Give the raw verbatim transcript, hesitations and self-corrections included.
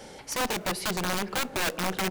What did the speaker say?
Sempre possiede il corpo entra